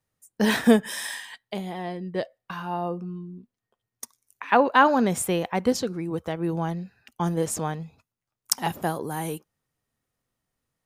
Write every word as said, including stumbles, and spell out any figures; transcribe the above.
and um, I I want to say I disagree with everyone on this one. I felt like